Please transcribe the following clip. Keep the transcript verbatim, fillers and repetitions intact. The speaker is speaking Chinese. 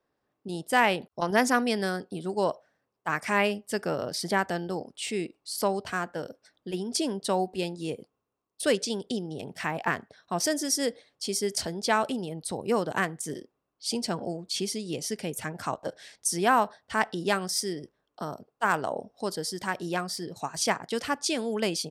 你在网站上面呢，你如果打开这个实价登录去搜它的邻近周边也最近一年开案，好，甚至是其实成交一年左右的案子，新成屋其实也是可以参考的，只要它一样是呃大楼，或者是它一样是华夏，就它建物类型